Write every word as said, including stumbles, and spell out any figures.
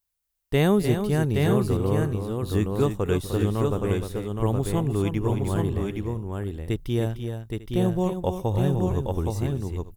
তেওঁ যেতিয়া নিজৰ দলৰ নিজৰ যোগ্য সদস্যজনৰ বাবে প্ৰমোচন লৈ দিব নোৱাৰিলে তেতিয়া তেওঁ বৰ অসহায় অনুভৱ কৰিছিল।